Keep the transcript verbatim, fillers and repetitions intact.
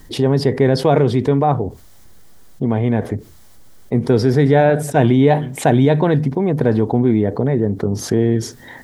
Ella me decía que era su arrocito en bajo, imagínate. Entonces ella salía, salía con el tipo mientras yo convivía con ella. Entonces